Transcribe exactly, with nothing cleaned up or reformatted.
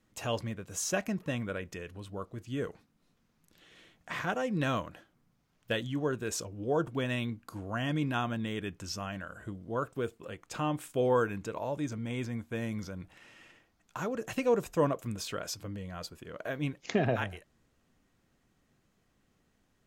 tells me that the second thing that I did was work with you. Had I known that you were this award-winning, Grammy-nominated designer who worked with like Tom Ford and did all these amazing things, and I would, I think I would have thrown up from the stress, if I'm being honest with you. I mean, I,